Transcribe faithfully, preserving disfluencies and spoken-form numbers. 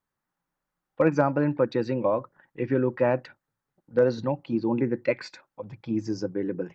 For example, in purchasing org, if you look at, there is no keys, only the text of the keys is available